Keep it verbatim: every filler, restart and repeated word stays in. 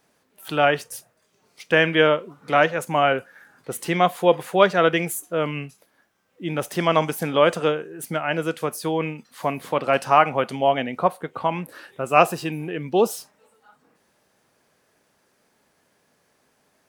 vielleicht stellen wir gleich erstmal das Thema vor. Bevor ich allerdings ähm, Ihnen das Thema noch ein bisschen läutere, ist mir eine Situation von vor drei Tagen heute Morgen in den Kopf gekommen. Da saß ich in, im Bus